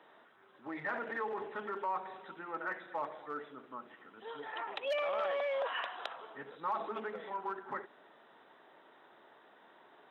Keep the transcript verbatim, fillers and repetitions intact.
We have a deal with Tinderbox to do an Xbox version of Munchkin. It's, it's, it's not moving forward quickly.